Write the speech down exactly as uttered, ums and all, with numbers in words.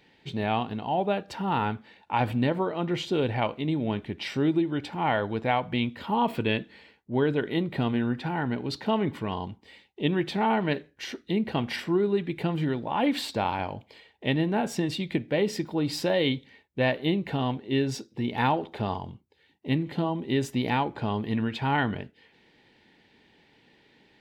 now, and all that time, I've never understood how anyone could truly retire without being confident where their income in retirement was coming from. In retirement, tr- income truly becomes your lifestyle. And in that sense, you could basically say that income is the outcome. Income is the outcome in retirement.